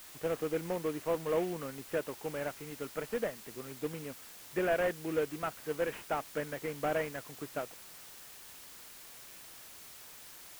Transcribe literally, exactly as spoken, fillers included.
campionato del mondo di Formula uno iniziato come era finito il precedente, con il dominio della Red Bull di Max Verstappen, che in Bahrain ha conquistato